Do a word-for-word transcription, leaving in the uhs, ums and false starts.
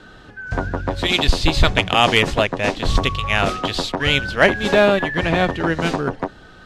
So you just see something obvious like that just sticking out, it just screams, write me down, you're gonna have to remember.